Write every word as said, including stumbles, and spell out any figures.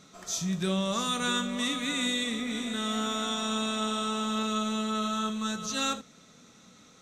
چی دارم میبینم عجب